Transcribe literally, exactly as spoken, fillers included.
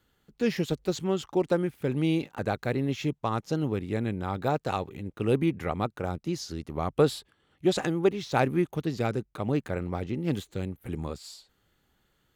تہٕ شُستَھس منٛز کوٚر تٔمہِ فِلمی اداکٲری نِش پانٛژن ؤرِین ناگہٕ تہٕ آو انقلٲبی ڈرامہ کرانتی سۭتۍ واپس، یۄس امہِ ؤرۍ یٕچ ساروٕے کھۄتہٕ زِیٛادٕ کمٲے کرن واجیٚنۍ ہندوستٲنۍ فلم ٲس۔